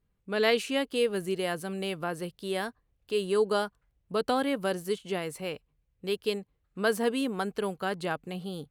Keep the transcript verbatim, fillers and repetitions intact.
Malaysia کے وزیر اعظم نے واضح کیا کہ یوگا بطور ورزش جائز ہے لیکن مذہبی منتروں کا جاپ نہیں۔